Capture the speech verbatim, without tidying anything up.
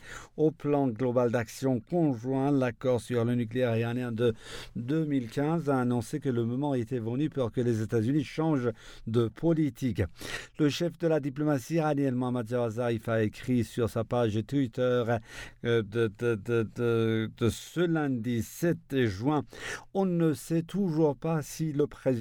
au plan global d'action conjoint. L'accord sur le nucléaire iranien de deux mille quinze a annoncé que le moment était venu pour que les États-Unis changent de politique. Le chef de la diplomatie iranienne, Mohammad Javad Zarif, a écrit sur sa page Twitter de, de, de, de, de ce lundi sept juin: on ne sait toujours pas si le président